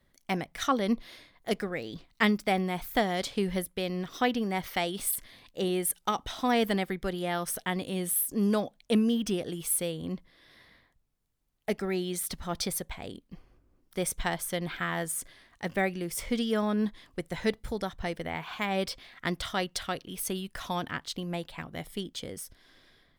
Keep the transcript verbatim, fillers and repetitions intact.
Emmett Cullen, agree. And then their third, who has been hiding their face, is up higher than everybody else and is not immediately seen, agrees to participate. This person has a very loose hoodie on with the hood pulled up over their head and tied tightly so you can't actually make out their features.